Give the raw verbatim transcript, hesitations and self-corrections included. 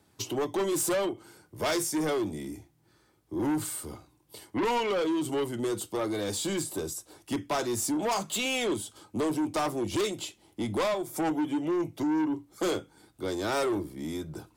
Uma comissão vai se reunir. Ufa! Lula e os movimentos progressistas, que pareciam mortinhos, não juntavam gente, igual fogo de monturo, ganharam vida.